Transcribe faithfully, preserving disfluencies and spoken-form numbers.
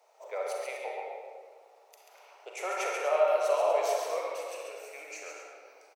God's people. The Church of God is always looked to the future.